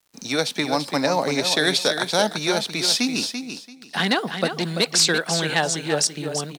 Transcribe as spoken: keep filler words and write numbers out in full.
U S B one point oh? Are you serious? I have a U S B C. I know, but the mixer only has a U S B one